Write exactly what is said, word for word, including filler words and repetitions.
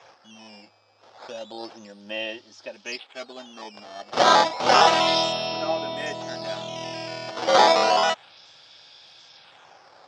No trebles in your mid. It's got a bass treble and mid knob. With all the mid turned down.